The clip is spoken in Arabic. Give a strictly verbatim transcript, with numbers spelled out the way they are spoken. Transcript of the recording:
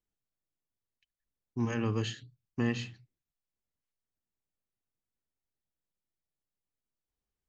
وماله يا باشا. ماشي.